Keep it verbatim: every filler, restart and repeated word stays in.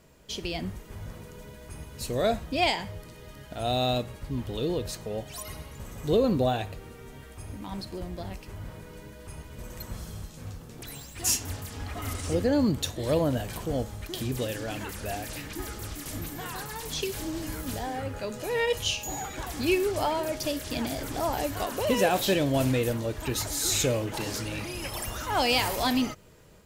Should be in. Sora? Yeah. Uh, blue looks cool. Blue and black. Your mom's blue and black. Look at him twirling that cool Keyblade around his back. I'm shooting you like a bitch. You are taking it like a bitch. His outfit in one made him look just so Disney. Oh yeah, well I mean,